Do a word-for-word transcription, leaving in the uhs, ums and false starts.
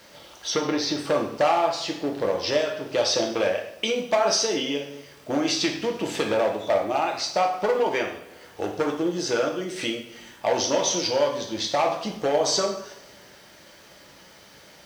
sobre esse fantástico projeto que a Assembleia, em parceria com o Instituto Federal do Paraná, está promovendo, oportunizando, enfim, aos nossos jovens do Estado que possam